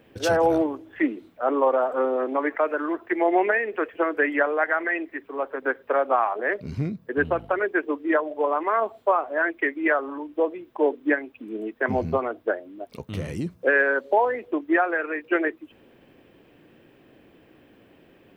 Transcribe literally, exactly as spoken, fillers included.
Eh, oh, sì, allora, eh, novità dell'ultimo momento, ci sono degli allagamenti sulla sede stradale, uh-huh. ed esattamente su via Ugo La Malfa e anche via Ludovico Bianchini, siamo uh-huh. zona Zen. Ok. Eh, poi su viale Regione Sicilia.